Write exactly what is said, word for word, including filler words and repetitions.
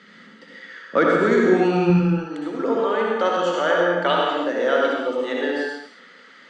Heute früh um null Uhr neun, da zu schreiben, gar nicht hinterher, dass du das nennst.